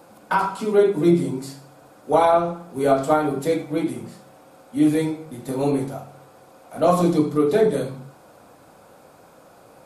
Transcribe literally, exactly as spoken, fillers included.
accurate readings while we are trying to take readings using the thermometer, and also to protect them